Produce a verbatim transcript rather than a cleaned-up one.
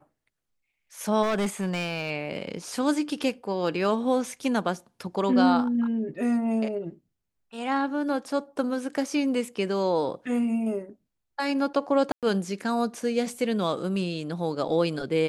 そうですね。正直結構両方好きな場所ところうーがん、ええ。選ぶのちょっと難しいんですけど、ええ。実際のところ多分時間を費やしてるのは海の方が多いので、